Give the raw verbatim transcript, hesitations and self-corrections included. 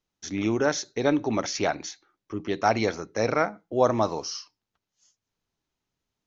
lliures eren comerciants, propietàries de terra o armadors.